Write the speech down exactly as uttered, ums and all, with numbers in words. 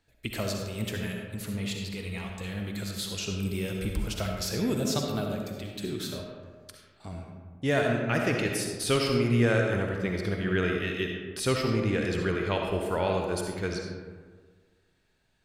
because of the internet, information is getting out there, and because of social media, people are starting to say, "Oh, that's something I'd like to do too." So, um, yeah, and I think it's social media and everything is going to be really. It, it, social media is really helpful for all of this because